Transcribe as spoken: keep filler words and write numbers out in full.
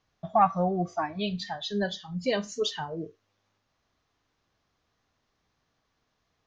化合物反应产生的常见副产物。